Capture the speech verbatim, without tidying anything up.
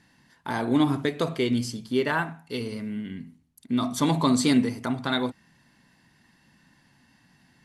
algunos aspectos que ni siquiera eh, no, somos conscientes, estamos tan acostumbrados